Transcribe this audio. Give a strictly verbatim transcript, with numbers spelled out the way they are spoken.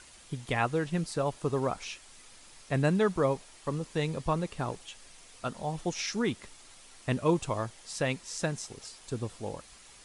he gathered himself for the rush. And then there broke from the thing upon the couch an awful shriek, and Otar sank senseless to the floor.